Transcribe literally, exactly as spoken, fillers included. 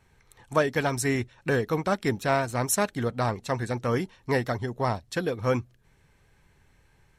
Vậy cần làm gì để công tác kiểm tra, giám sát kỷ luật Đảng trong thời gian tới ngày càng hiệu quả, chất lượng hơn?